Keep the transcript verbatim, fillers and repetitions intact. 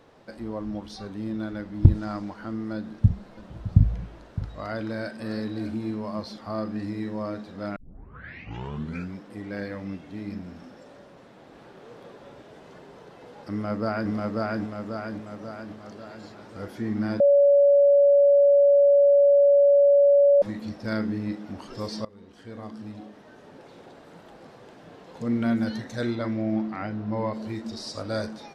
والمرسلين نبينا محمد وعلى آله وأصحابه وأتباعه إلى يوم الدين. أما بعد ما بعد ما بعد ما بعد ما بعد ففيما في كتاب مختصر الخرق كنا نتكلم عن مواقيت الصلاة.